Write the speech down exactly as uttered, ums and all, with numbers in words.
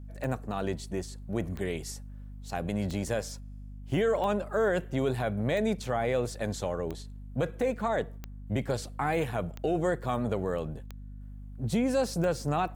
and acknowledge this with grace. Sabi ni Jesus, "Here on earth you will have many trials and sorrows, but take heart, because I have overcome the world." Jesus does not